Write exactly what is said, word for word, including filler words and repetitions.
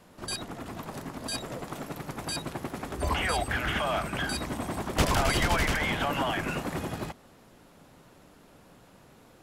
Kill confirmed. Our U A V is online.